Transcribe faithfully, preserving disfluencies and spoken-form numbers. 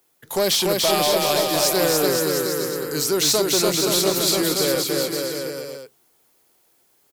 The question, question about, about is, there, is, there, is there something under the surface here that